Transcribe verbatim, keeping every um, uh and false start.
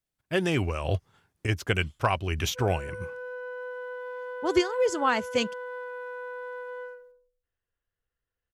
And they will. It's going to probably destroy him. Well, the only reason why I think